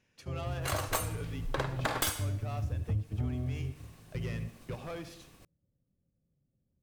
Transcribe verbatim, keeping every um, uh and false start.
To another episode of the Podcast, and thank you for joining me again, your host,